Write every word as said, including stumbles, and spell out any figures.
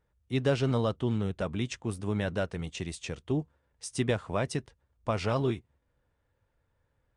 И даже на латунную табличку с двумя датами через черту с тебя хватит, пожалуй.